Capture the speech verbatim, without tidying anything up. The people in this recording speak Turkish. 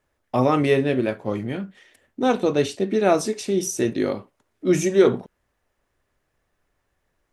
Adam yerine bile koymuyor. Naruto da işte birazcık şey hissediyor. Üzülüyor bu